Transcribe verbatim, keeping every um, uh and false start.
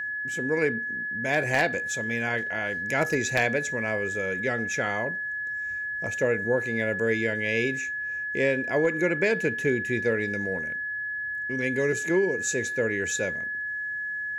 some really bad habits. I mean, I, I got these habits when I was a young child. I started working at a very young age, and I wouldn't go to bed till two, two thirty in the morning, and then go to school at six thirty or seven.